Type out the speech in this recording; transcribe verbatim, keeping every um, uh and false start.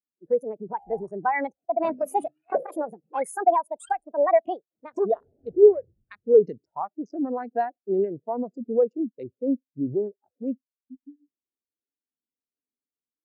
Increasingly complex business environment that demands precision, professionalism, and something else that starts with the letter P. Now, yeah, if you were actually to talk to someone like that in an informal situation, they think you were a freak.